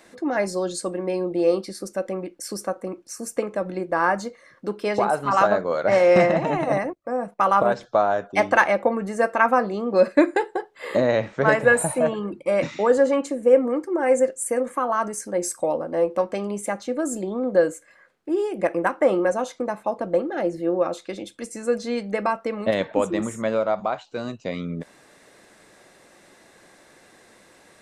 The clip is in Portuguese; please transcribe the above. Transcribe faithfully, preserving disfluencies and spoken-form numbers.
muito mais hoje sobre meio ambiente e sustentabilidade do que a gente Quase falava. Não sai agora. É, é, é palavra. Faz parte. É, tra... é como diz, é trava-língua. É, mas assim, é, hoje a gente vê muito mais sendo falado isso na escola, né? Então tem iniciativas lindas. E ainda bem, mas eu acho que ainda falta bem mais, viu? Eu acho que a gente precisa de debater muito É, mais podemos isso. melhorar bastante ainda.